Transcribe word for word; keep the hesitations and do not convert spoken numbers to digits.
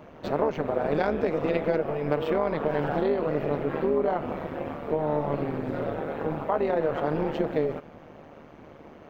Desarrollo para adelante que tiene que ver con inversiones, con empleo, con infraestructura, con un par de los anuncios que